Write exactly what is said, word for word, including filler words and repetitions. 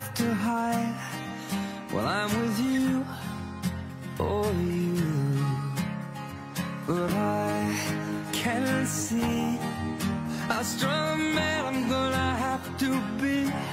To hide while I'm with you or you, but I can't see how strong a man I'm gonna have to be.